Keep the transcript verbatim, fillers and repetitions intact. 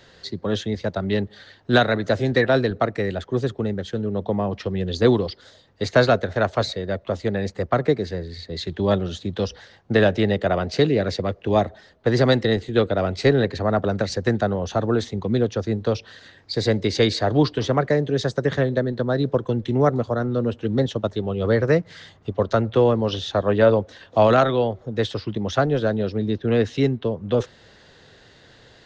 Y por eso inicia también la rehabilitación integral del Parque de las Cruces con una inversión de uno coma ocho millones de euros. Esta es la tercera fase de actuación en este parque que se, se sitúa en los distritos de La Tiene y Carabanchel, y ahora se va a actuar precisamente en el distrito de Carabanchel, en el que se van a plantar setenta nuevos árboles, cinco mil ochocientos sesenta y seis arbustos. Se marca dentro de esa estrategia del Ayuntamiento de Madrid por continuar mejorando nuestro inmenso patrimonio verde y, por tanto, hemos desarrollado a lo largo de estos últimos años, del año dos mil diecinueve, ciento doce